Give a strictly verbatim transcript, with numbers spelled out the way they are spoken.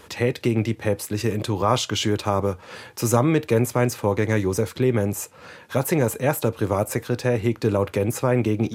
gegen die päpstliche Entourage geschürt habe, zusammen mit Gensweins Vorgänger Josef Clemens. Ratzingers erster Privatsekretär hegte laut Genswein gegen